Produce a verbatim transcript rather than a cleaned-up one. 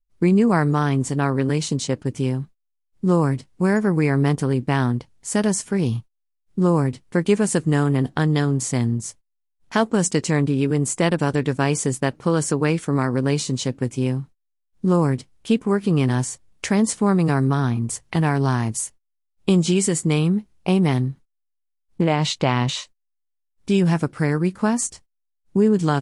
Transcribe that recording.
Renew our minds and our relationship with you. Lord, wherever we are mentally bound, set us free. Lord, forgive us of known and unknown sins. Help us to turn to you instead of other devices that pull us away from our relationship with you. Lord, keep working in us, transforming our minds and our lives. In Jesus' name, amen. Dash dash. Do you have a prayer request? We would love